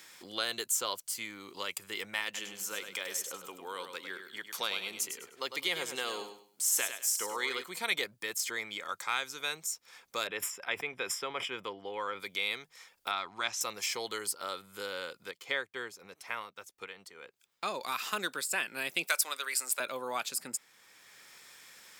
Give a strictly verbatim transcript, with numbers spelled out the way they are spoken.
lend itself to like the imagined zeitgeist of the world that you're you're playing into. Like the game has no set story. Like we kind of get bits during the archives events, but it's I think that so much of the lore of the game uh, rests on the shoulders of the the characters and the talent that's put into it. Oh, a hundred percent. And I think that's one of the reasons that Overwatch is. Cons-